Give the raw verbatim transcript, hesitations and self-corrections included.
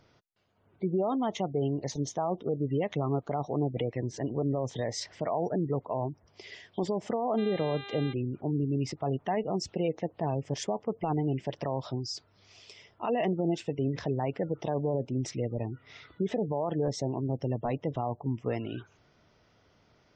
Die W A in Matjhabeng is ontsteld oor die weeklange kragonderbrekings in Oondalsrus, veral in blok A. Ons wil vra in die raad indien om die munisipaliteit aanspreeklik te hou vir swak beplanning en vertragings. Alle inwoners verdien gelyke betroubare dienslewering, nie verwaarlosing omdat hulle buite welkom woon nie.